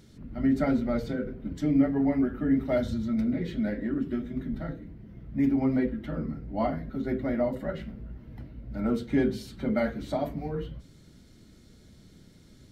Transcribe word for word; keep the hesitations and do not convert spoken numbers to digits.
How many times have I said it? The two number one recruiting classes in the nation that year was Duke and Kentucky. Neither one made the tournament. Why? Because they played all freshmen. And those kids come back as sophomores.